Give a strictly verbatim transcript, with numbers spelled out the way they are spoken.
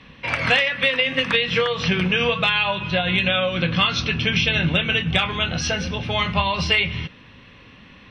They have been individuals who knew about, uh, you know, the Constitution and limited government, a sensible foreign policy.